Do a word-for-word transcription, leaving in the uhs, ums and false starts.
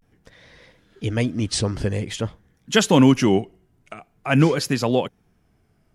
he might need something extra. Just on Ojo, I noticed there's a lot of